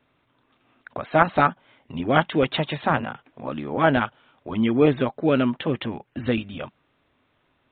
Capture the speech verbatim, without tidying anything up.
Kwa sasa ni watu wachache sana walioana wenye uwezo wa kuwa na mtoto zaidi ya